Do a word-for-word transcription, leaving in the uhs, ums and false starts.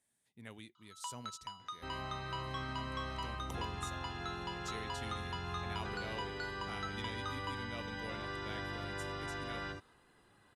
you know, we, we have so much talent here. Going to Cortland Sutton, Jerry Jeudy, and Albert O, and, uh, you know, even Melvin Gordon at the backfield. It's, it's, you know,